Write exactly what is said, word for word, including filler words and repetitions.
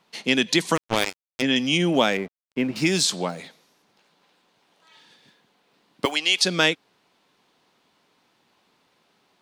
in a different way, in a new way, in his way. But we need to make